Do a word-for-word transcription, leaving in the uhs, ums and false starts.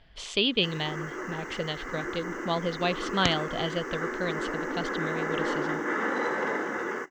Saving men, Maxineff corrected, while his wife smiled as at the recurrence of a customary witticism.